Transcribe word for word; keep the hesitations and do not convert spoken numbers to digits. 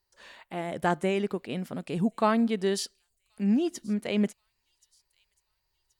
Uh, daar deel ik ook in van, oké, okay, hoe kan je dus niet meteen met